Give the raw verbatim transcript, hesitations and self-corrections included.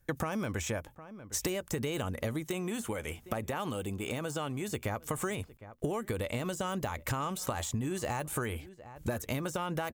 your Prime membership. Stay up to date on everything newsworthy by downloading the Amazon Music app for free or go to amazon.com slash news ad free. That's amazon.com